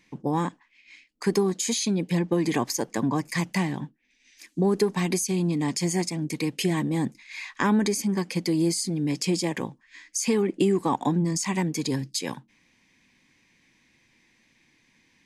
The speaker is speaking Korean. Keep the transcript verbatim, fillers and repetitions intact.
보아 그도 출신이 별 볼 일 없었던 것 같아요. 모두 바리새인이나 제사장들에 비하면 아무리 생각해도 예수님의 제자로 세울 이유가 없는 사람들이었지요.